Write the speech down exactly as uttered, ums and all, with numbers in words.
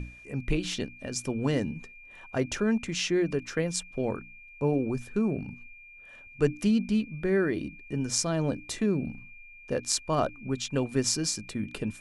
Impatient as the wind, I turned to share the transport, oh, with whom? But thee deep buried in the silent tomb, that spot which no vicissitude can